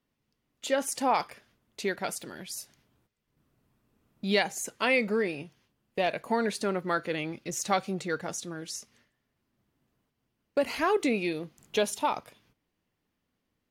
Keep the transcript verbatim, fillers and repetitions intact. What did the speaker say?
Just talk to your customers. Yes, I agree that a cornerstone of marketing is talking to your customers. But how do you just talk?